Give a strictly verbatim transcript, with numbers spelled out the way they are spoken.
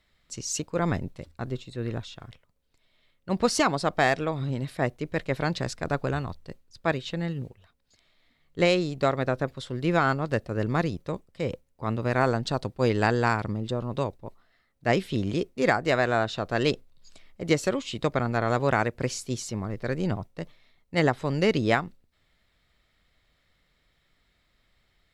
Sì, sicuramente ha deciso di lasciarlo. Non possiamo saperlo, in effetti, perché Francesca da quella notte sparisce nel nulla. Lei dorme da tempo sul divano, a detta del marito, che, quando verrà lanciato poi l'allarme il giorno dopo dai figli, dirà di averla lasciata lì e di essere uscito per andare a lavorare prestissimo alle tre di notte nella fonderia